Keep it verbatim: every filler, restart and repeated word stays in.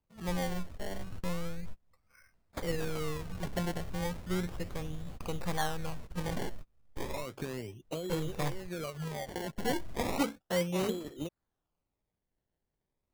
no me gusta eh, eh, las presentaciones dulce con, con salado, no. Ok, oye, oye, de la mierda.